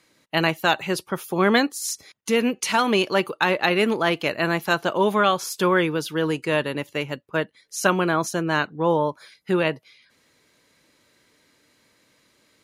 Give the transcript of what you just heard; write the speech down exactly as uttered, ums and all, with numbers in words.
And I thought his performance didn't tell me, like, I, I didn't like it. And I thought the overall story was really good. And if they had put someone else in that role who had